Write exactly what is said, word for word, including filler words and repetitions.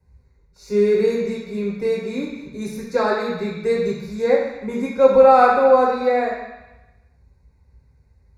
शेरें दी कीमतें गी इस चाल्ली डिगदे दिक्खियै मिगी घबराहट होआ दी ऐ।